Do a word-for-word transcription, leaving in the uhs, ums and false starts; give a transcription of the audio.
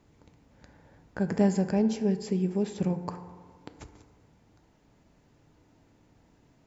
когда заканчивается его срок